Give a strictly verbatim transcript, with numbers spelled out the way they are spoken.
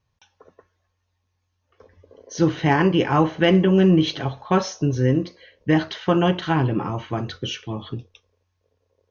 Sofern die Aufwendungen nicht auch Kosten sind, wird von neutralem Aufwand gesprochen.